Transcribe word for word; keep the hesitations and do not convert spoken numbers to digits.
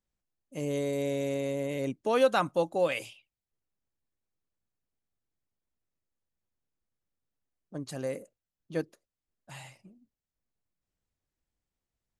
Eh, el pollo tampoco es. Cónchale, yo, t- ay,